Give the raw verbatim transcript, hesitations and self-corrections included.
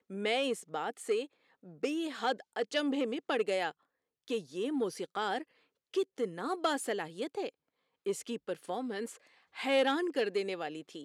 میں اس بات سے بے حد اچنبھے میں پڑ گیا کہ یہ موسیقار کتنا باصلاحیت ہے۔ اس کی پرفارمنس حیران کر دینے والی تھی۔